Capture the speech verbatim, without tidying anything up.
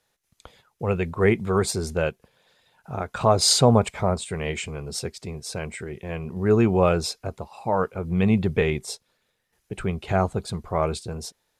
one of the great verses that uh, caused so much consternation in the sixteenth century and really was at the heart of many debates between Catholics and Protestants